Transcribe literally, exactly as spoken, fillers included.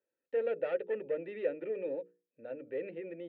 ಇಷ್ಟೆಲ್ಲ ದಾಟ್ಕೊಂಡು ಬಂದೀವಿ ಅಂದ್ರೂ ನನ್ನ ಬೆನ್ನ ಹಿಂದೆ ನೀ